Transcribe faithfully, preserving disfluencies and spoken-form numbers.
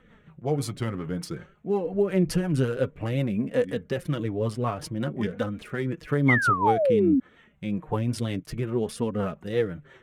What was the turn of events there? Well, well, in terms of, of planning, it, it definitely was last minute. We've yeah. done three three months of work in, in Queensland to get it all sorted up there, and